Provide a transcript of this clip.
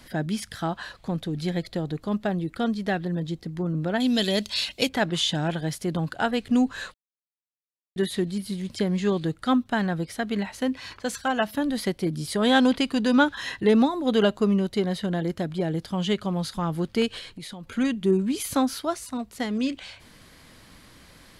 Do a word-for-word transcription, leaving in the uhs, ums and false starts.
Fabiskra, quant au directeur de campagne du candidat Abdelmajid Tebboune Brahim Meled, est à Béchar. Restez donc avec nous. De ce dix-huitième jour de campagne avec Sabine Hassan, ça sera la fin de cette édition. Et à noter que demain, les membres de la communauté nationale établie à l'étranger commenceront à voter. Ils sont plus de huit cent soixante-cinq mille